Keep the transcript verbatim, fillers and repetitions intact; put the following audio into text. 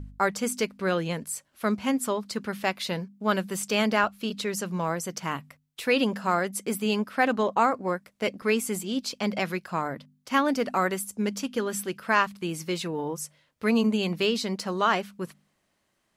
Artistic brilliance, from pencil to perfection. One of the standout features of Mars Attack trading cards is the incredible artwork that graces each and every card. Talented artists meticulously craft these visuals, bringing the invasion to life with